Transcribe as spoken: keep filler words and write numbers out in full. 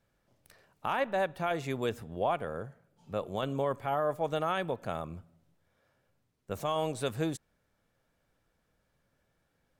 I baptize you with water, but one more powerful than I will come, the thongs of whose